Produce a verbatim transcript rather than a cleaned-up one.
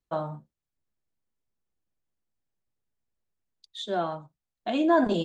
啊，是啊，哎，那你